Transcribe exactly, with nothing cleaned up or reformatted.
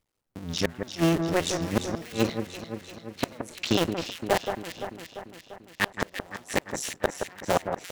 journey which keeps